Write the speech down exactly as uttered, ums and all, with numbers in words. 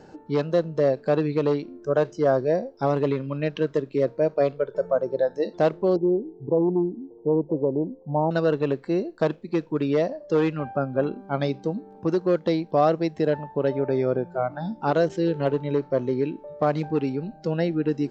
எந்தெந்த கருவிகளை தொடர்ச்சியாக அவர்களின் முன்னேற்றத்திற்கு ஏற்ப பயன்படுத்தப்படுகிறது. தற்போது பிரெய்லி எழுத்துக்களில் மாணவர்களுக்கு கற்பிக்கக்கூடிய தொழில்நுட்பங்கள் அனைத்தும் புதுக்கோட்டை பார்வை திறன் குறையுடையோருக்கான அரசு நடுநிலைப் பள்ளியில் பணிபுரியும் துணை விடுதி